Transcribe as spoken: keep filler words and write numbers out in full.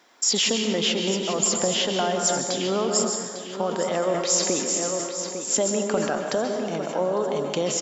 precision machining of specialized materials for the aerospace, semiconductor, and oil and gas